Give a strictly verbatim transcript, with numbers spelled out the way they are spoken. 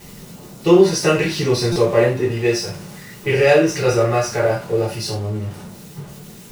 Todos están rígidos en su aparente viveza, irreales tras la máscara o la fisonomía.